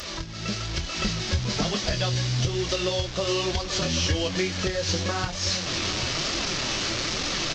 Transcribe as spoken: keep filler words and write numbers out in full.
I would head up to the local once I showed me face and mass.